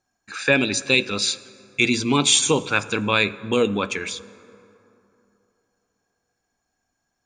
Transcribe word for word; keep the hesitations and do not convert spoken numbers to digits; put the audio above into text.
family status, it is much sought after by birdwatchers.